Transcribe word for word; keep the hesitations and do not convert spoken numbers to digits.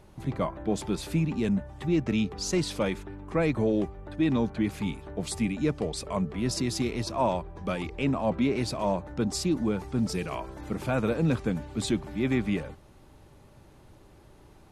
Afrika, posbus vier een twee drie ses vyf, Craig Hall twee nul twee vier of stuur 'n e-pos aan b c c s a by n a b s a punt co punt z a. Vir verdere inligting besoek w w w